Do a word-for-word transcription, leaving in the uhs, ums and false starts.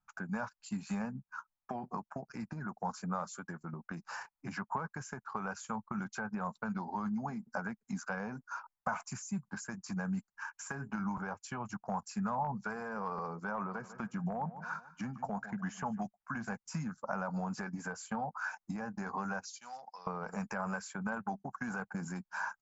partenaires qui viennent pour, pour aider le continent à se développer. Et je crois que cette relation que le Tchad est en train de renouer avec Israël participe de cette dynamique, celle de l'ouverture du continent vers, euh, vers le reste du monde, d'une contribution beaucoup plus active à la mondialisation et à des relations euh, internationales beaucoup plus apaisées.